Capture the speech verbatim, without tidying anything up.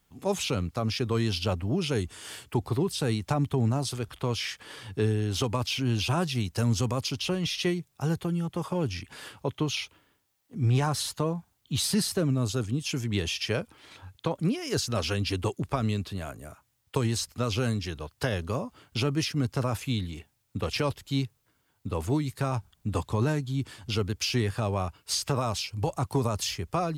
Owszem, tam się dojeżdża dłużej, tu krócej, tamtą nazwę ktoś y, zobaczy rzadziej, tę zobaczy częściej, ale to nie o to chodzi. Otóż miasto i system nazewniczy w mieście to nie jest narzędzie do upamiętniania. To jest narzędzie do tego, żebyśmy trafili do ciotki, do wujka, do kolegi, żeby przyjechała straż, bo akurat się pali,